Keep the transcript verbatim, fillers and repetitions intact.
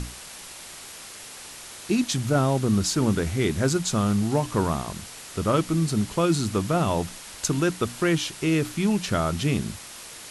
Each valve in the cylinder head has its own rocker arm that opens and closes the valve to let the fresh air fuel charge in.